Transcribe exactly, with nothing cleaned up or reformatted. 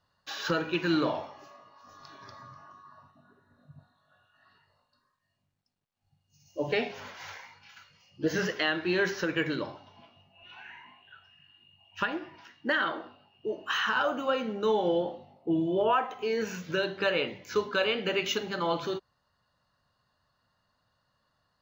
circuit law. Okay, this is Ampere's circuit law. Fine. Now, how do I know what is the current? So current direction can also